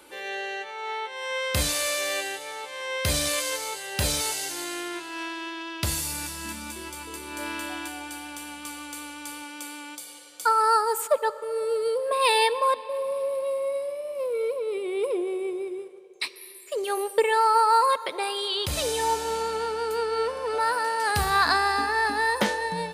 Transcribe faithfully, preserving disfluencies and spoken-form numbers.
Lúc mẹ mất nhung brót đây nhung